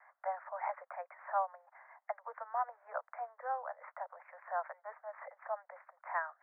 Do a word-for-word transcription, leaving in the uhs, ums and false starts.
Therefore hesitate to sell me, and with the money you obtain go and establish yourself in business in some distant town.